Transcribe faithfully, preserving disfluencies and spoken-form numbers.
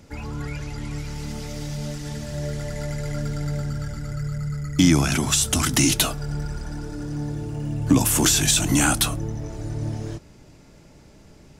Io ero stordito. L'ho forse sognato.